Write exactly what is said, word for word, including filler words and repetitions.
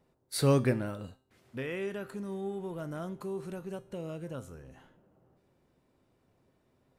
そうかな。米楽の応募が難攻不落だったわけだぜ。